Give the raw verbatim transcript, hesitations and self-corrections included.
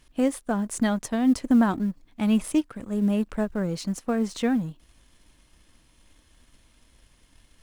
His thoughts now turned to the mountain, and he secretly made preparations for his journey.